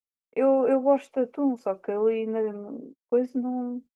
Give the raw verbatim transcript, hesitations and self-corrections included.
Eu eu gosto de atum, só que ali na coisa não.